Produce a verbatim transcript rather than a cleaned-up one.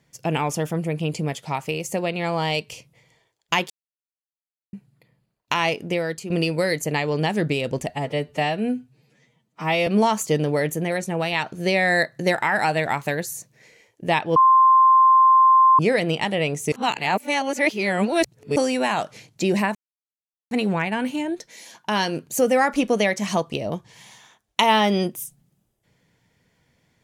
an ulcer from drinking too much coffee. So when you're like, I can't, I, there are too many words and I will never be able to edit them. I am lost in the words and there is no way out. There, there are other authors that will. You're in the editing suit. Come on now, fellas are here and we'll pull you out. Do you have any wine on hand? Um, so there are people there to help you. And